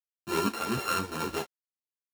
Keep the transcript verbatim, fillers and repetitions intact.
你睇下我喎